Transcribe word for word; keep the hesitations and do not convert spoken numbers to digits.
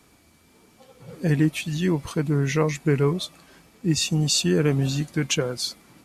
Elle étudie auprès de George Bellows et s'initie à la musique de jazz.